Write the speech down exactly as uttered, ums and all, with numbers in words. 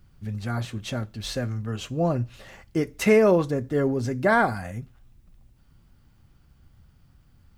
in Joshua chapter seven, verse one, it tells that there was a guy